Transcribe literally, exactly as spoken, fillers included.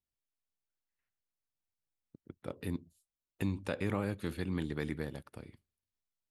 طب إن... انت ايه رأيك في فيلم اللي بالي بالك طيب؟